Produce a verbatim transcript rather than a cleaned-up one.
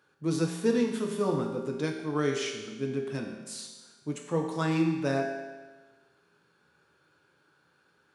It was a fitting fulfillment of the Declaration of Independence, which proclaimed that